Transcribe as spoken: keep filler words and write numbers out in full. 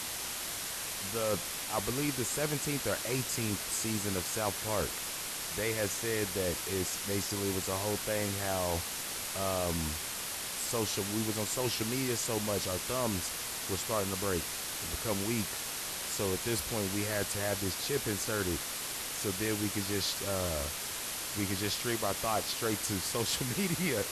the, I believe the seventeenth or eighteenth season of South Park, they had said that it's basically it was a whole thing how um, social we was on social media so much our thumbs were starting to break and become weak. So at this point we had to have this chip inserted, so then we could just uh, we could just stream our thoughts straight to social media.